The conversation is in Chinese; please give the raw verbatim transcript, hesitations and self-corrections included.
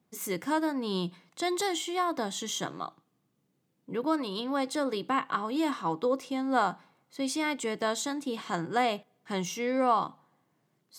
此刻的你真正需要的是什么？如果你因为这礼拜熬夜好多天了，所以现在觉得身体很累、很虚弱，